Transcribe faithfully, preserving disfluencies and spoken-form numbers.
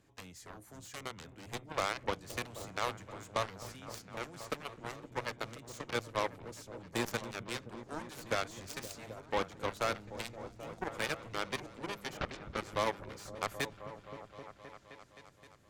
em seu funcionamento irregular pode ser um sinal de que os balancies não estão atuando corretamente sobre as válvulas. O desalinhamento ou desgaste excessivo pode causar um tempo incorreto na abertura e fechamento das válvulas, afetando